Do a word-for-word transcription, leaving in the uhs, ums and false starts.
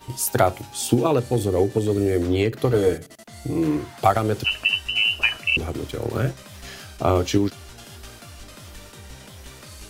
stratu. Sú ale pozor, upozorňujem, niektoré hm, parametre odhadnutelné, či už